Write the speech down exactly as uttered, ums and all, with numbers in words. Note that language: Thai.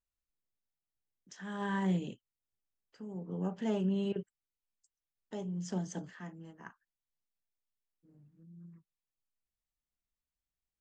ใช่ถูกหรือว่าเพลงนี้เป็นส่วนสำคัญเลยล่ะอืม